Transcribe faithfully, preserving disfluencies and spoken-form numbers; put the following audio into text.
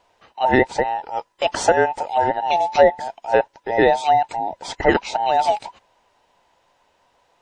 It's an excellent mistake that leads you to sketch music.